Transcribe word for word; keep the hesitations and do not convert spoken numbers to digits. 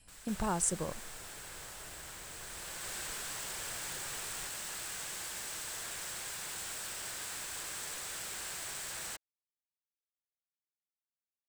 impossible.